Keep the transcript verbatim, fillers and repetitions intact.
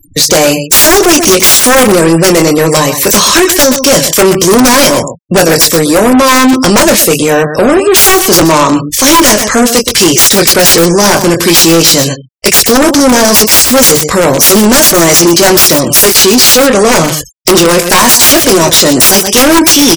Day, celebrate the extraordinary women in your life with a heartfelt gift from Blue Nile. Whether it's for your mom, a mother figure, or yourself as a mom, find that perfect piece to express your love and appreciation. Explore Blue Nile's exquisite pearls and mesmerizing gemstones that she's sure to love. Enjoy fast shipping options like guaranteed